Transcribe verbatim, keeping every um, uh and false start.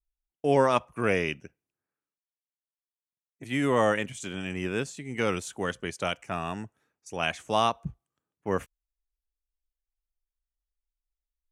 or upgrade. If you are interested in any of this, you can go to squarespace.com slash flop for